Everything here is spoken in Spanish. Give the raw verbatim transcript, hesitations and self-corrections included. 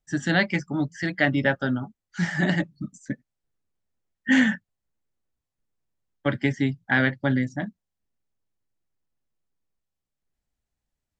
Se suena que es como que es el candidato, ¿no? No sé, porque sí. A ver cuál es, ¿eh?